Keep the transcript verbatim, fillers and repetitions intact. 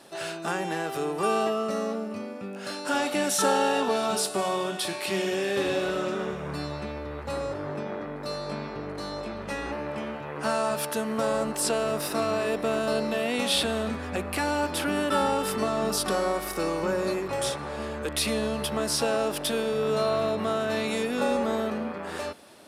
I never will. I guess I was born to kill. After months of hibernation, I got rid of most of the weight, attuned myself to all my human